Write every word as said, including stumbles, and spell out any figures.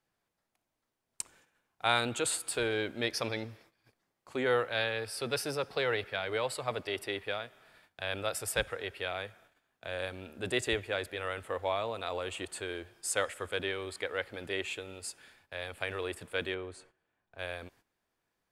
And just to make something clear, uh, so this is a player A P I. We also have a data A P I. Um, that's a separate A P I. Um, the data A P I has been around for a while, and it allows you to search for videos, get recommendations, uh, find related videos. Um,